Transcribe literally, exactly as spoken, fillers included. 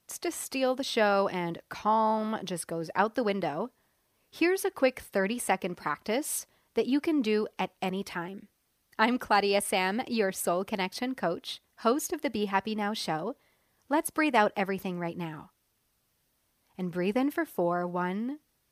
to steal the show and calm just goes out the window, here's a quick thirty second practice that you can do at any time. I'm Claudia Sam, your Soul Connection coach, host of the Be Happy Now show. Let's breathe out everything right now. And breathe in for four. One,